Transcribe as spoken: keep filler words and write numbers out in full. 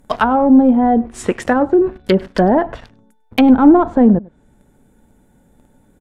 I only had six thousand, if that. And I'm not saying that